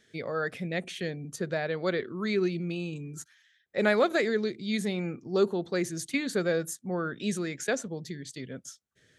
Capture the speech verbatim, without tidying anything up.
or a connection to that and what it really means. And I love that you're lo- using local places too, so that it's more easily accessible to your students.